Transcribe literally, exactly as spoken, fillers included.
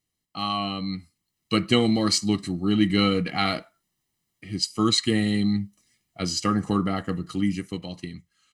Um, but Dylan Morris looked really good at his first game as a starting quarterback of a collegiate football team.